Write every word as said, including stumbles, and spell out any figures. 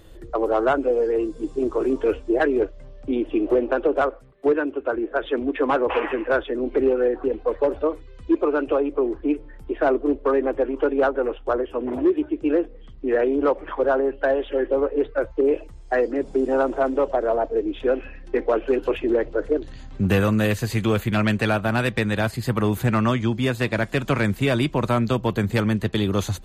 estamos hablando de veinticinco litros diarios y cincuenta en total, puedan totalizarse mucho más o concentrarse en un periodo de tiempo corto y por tanto ahí producir quizá algún problema territorial de los cuales son muy difíciles, y de ahí lo mejor alerta es sobre todo estas que A E M E T viene lanzando para la previsión de cualquier posible actuación. De dónde se sitúe finalmente la Dana dependerá si se producen o no lluvias de carácter torrencial y por tanto potencialmente peligrosas